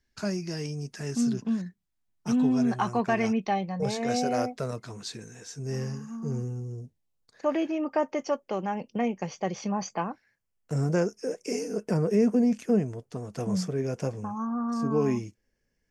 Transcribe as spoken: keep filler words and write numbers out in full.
海外に対する憧れなんかが、憧れみたいなね。もしかしたらあったのかもしれないですね。うん、それに向かってちょっと何、何かしたりしました？あだえあの英語に興味持ったのは多分それが多分すごい